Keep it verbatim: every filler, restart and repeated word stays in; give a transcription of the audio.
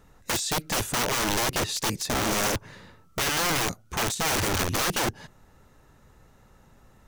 sigte for at lægge statshemmeligheder. Hvad mener politiet, han har lækket?